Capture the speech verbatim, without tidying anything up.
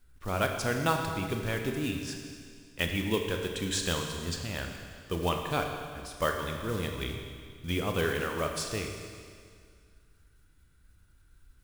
Products are not to be compared to these. And he looked at the two stones in his hand, the one cut and sparkling brilliantly, the other in a rough state.